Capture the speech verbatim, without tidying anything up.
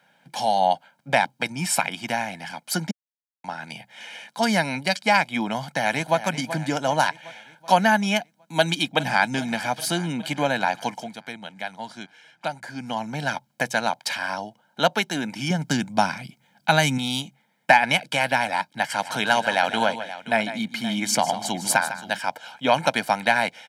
พอแบบเป็นนิสัยที่ได้นะครับซึ่งที่มาเนี่ยก็ยังยากๆอยู่เนาะแต่เรียกว่าก็ดีขึ้นเยอะแล้วล่ะก่อนหน้านี้มันมีอีกปัญหาหนึ่งนะครับซึ่งคิดว่าหลายๆคนคงจะเป็นเหมือนกันก็คือกลางคืนนอนไม่หลับแต่จะหลับเช้าแล้วไปตื่นเที่ยงตื่นบ่ายอะไรอย่างนี้แต่อันเนี้ยแก้ได้แล้วนะครับเคยเล่าไปแล้วด้วยใน อี พี สองร้อยสามนะครับย้อนกลับไปฟังได้